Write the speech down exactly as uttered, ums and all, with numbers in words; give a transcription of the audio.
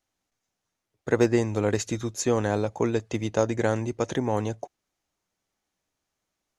Prevedendo la restituzione alla collettività di grandi patrimoni accumulati.